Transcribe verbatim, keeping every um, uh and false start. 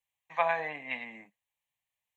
vai